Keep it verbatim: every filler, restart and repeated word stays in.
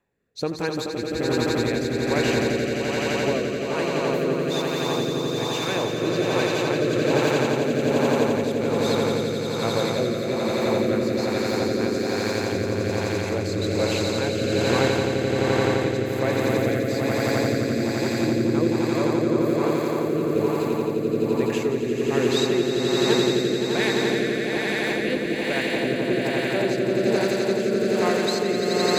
Sometimes the parents may ask the question, well, I offer this on my child. Is it my child's welfare or my spouse? How about other things that necessary to address this question? After the child, kids are fighting against how do you make sure your car is safe? Back, back, because you have to make sure the car is safe.